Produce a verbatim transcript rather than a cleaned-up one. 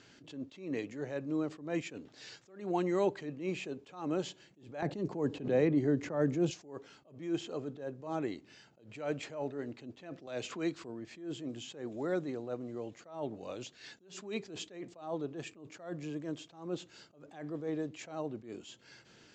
Teenager had new information. thirty-one-year-old Kenesha Thomas is back in court today to hear charges for abuse of a dead body. A judge held her in contempt last week for refusing to say where the eleven-year-old child was. This week, the state filed additional charges against Thomas of aggravated child abuse.